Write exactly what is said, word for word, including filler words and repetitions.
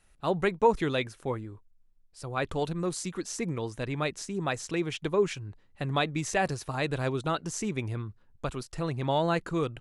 I'll break both your legs for you." So I told him those secret signals that he might see my slavish devotion, and might be satisfied that I was not deceiving him, but was telling him all I could.